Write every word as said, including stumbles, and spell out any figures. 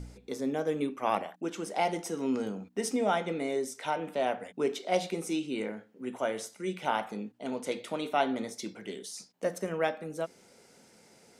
is another new product, which was added to the loom. This new item is cotton fabric, which, as you can see here, requires three cotton and will take twenty-five minutes to produce. That's going to wrap things up.